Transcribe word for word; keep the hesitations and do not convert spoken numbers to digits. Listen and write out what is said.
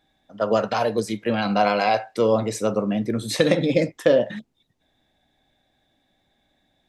da guardare così prima di andare a letto, anche se t'addormenti non succede niente.